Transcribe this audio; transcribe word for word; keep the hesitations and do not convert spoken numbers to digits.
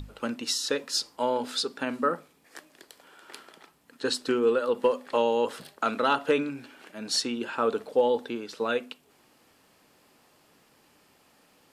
twenty-sixth of September. Just do a little bit of unwrapping and see how the quality is like.